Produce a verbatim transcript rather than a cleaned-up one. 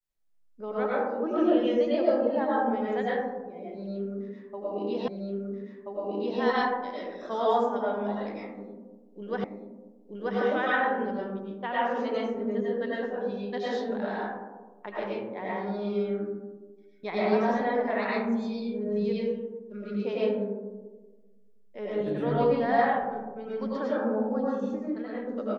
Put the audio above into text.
جربت وقولي هي ازاي او ايه ليها مميزات يعني، او ليها او ليها آه، خواص رغم يعني. والواحد والواحد فعلا لما بيتعامل في ناس من جنسيات مختلفة بيكتشف بقى حاجات يعني. يعني مثلا كان عندي مدير أمريكاني، الراجل ده من كتر ما هو ديسنت، البنات بتبقى